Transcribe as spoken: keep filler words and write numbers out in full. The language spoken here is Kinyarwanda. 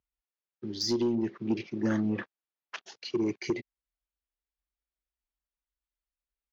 uzirinde kugira ikiganiro kirekire